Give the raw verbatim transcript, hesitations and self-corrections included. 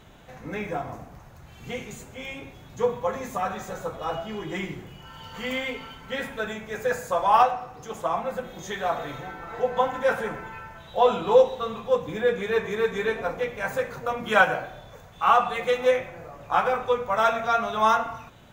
नहीं जाना। ये इसकी जो बड़ी साजिश है सरकार की वो यही है कि किस तरीके से सवाल जो सामने से पूछे जाते हैं वो बंद कैसे हो और लोकतंत्र को धीरे धीरे धीरे धीरे करके कैसे खत्म किया जाए। आप देखेंगे अगर कोई पढ़ा लिखा नौजवान